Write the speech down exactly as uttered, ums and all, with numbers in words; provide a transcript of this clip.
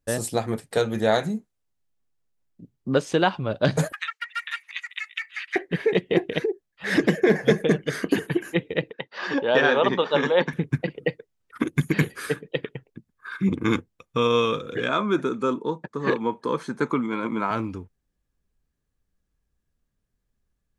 إيه؟ صوص لحمة الكلب دي عادي. بس لحمة. يعني يعني برضه خلاه. اه يا عم، ده, ده القطة ما بتقفش تاكل من من عنده.